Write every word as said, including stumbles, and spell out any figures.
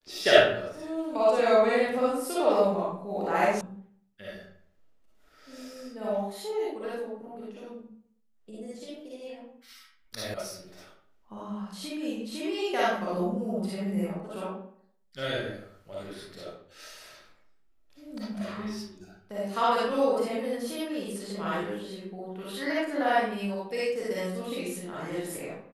쉽지 않은 것 같아요. 음, 맞아요. 왜 변수가 너무 많고, 나의, 네. 음, 근데 확실히 그래서 그런 게 좀 있는 취미긴 해요. 네, 맞습니다. 아, 취미, 취미 얘기하니까 너무 재밌네요. 그죠? 네, 완전 진짜 음, 아, 알겠습니다. 네, 다음에 또 재밌는 취미 있으시면 알려주시고, 또 실내 클라이밍 업데이트된 소식 있으면 알려주세요.